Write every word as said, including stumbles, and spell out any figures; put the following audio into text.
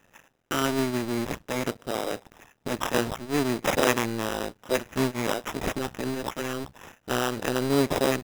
unreleased beta product, which has really exciting uh, like movie access stuff in this round. Um, and I'm really excited